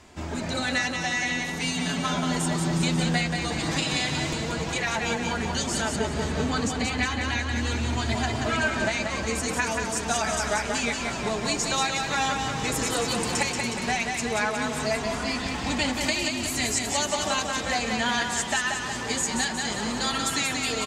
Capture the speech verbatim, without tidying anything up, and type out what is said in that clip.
We doing our thing, feeding the homeless, giving back what we can. We want to get out here, we want to do something. We want to stand out in our community, we want to help bring it back. This is how it starts right here. Where we started from, this is where we take it back to our roots. We've been feeding since twelve o'clock today, non-stop. It's nothing, you know what I'm saying?